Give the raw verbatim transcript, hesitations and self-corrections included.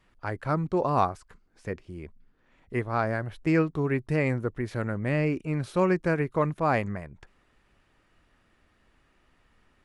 "I come to ask," said he, "if I am still to retain the prisoner May in solitary confinement."